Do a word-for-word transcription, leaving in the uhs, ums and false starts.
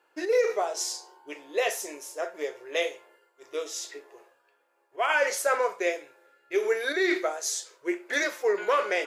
leave us with lessons that we have learned with those people. While some of them, they will leave us with beautiful moments